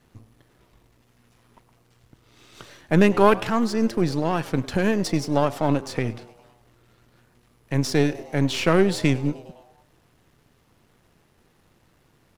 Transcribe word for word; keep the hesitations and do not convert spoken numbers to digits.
And then God comes into his life and turns his life on its head and says, and shows him